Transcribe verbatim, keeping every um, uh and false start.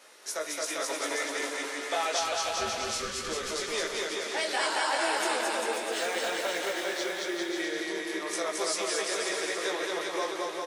statistica completamente bassa, così via, via, via. Non sarà possibile, chiaramente ricordiamo che abbiamo